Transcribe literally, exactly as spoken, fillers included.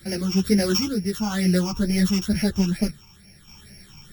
على موجودين وجود الدفاع عن الوطنية وفرحة الحر